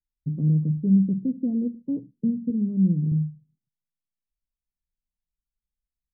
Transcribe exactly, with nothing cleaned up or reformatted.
o para ocasiones especiales o en ceremoniales.